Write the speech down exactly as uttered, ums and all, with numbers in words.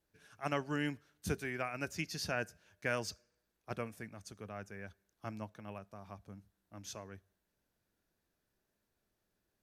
and a room to do that. And the teacher said, girls, I don't think that's a good idea. I'm not going to let that happen. I'm sorry.